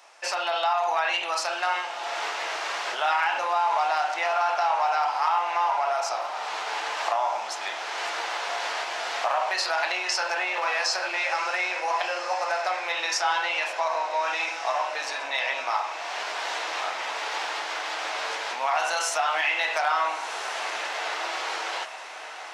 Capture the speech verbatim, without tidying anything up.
सल्लल्लाहु अलैहि वसल्लम ला अदवा वला तियारता वला हामा वला सब रवाहु मुस्लिम। रब्बि इश्रह ली सदरी व यस्सिर ली अमरी वहलुल उक़दतम मिन लिसानी यफ़क़हू क़ौली रब्बि ज़िदनी इल्मा। मुअज़्ज़ज़ सामिईन कराम,